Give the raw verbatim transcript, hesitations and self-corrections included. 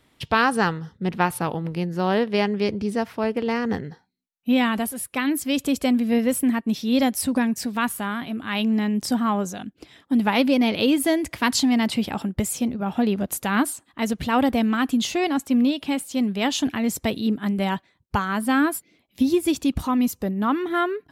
sparsam mit Wasser umgehen soll, werden wir in dieser Folge lernen. Ja, das ist ganz wichtig, denn wie wir wissen, hat nicht jeder Zugang zu Wasser im eigenen Zuhause. Und weil wir in L A sind, quatschen wir natürlich auch ein bisschen über Hollywood-Stars. Also plaudert der Martin schön aus dem Nähkästchen, wer schon alles bei ihm an der Bar saß, wie sich die Promis benommen haben